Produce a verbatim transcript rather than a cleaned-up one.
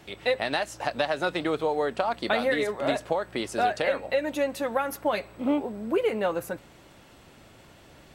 It, and that's that has nothing to do with what we're talking about. I hear these, you. these pork pieces uh, are terrible. Imogen, to Ron's point, mm-hmm. we didn't know this until